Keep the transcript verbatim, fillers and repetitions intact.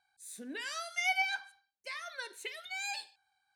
Snowman down the chimney?